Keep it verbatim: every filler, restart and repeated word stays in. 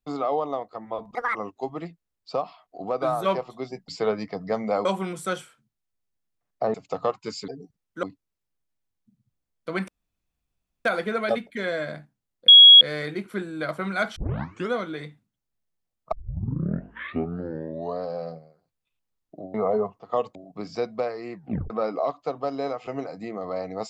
الجزء الاول لما كان مضى على الكوبري، صح، وبدأ على كده في بالظبط. الجزء السلسله دي كانت جامده قوي. هو في المستشفى. انا افتكرت السلسله دي. لا. طب انت على كده بقى طب ليك آه، آه، ليك في الافلام الاكشن كده ولا ايه؟ و... و... ايوه افتكرت، وبالذات بقى ايه بقى الاكتر بقى اللي هي الافلام القديمه بقى، يعني مثلا